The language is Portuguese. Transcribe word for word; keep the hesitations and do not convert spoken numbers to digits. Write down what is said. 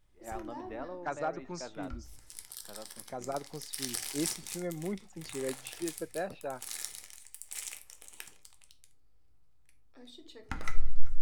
É o nome dela ou Casado com os casado? Filhos. Casado com, Casado com os Filhos. Esse filme é muito antigo, é difícil até achar. I should check this.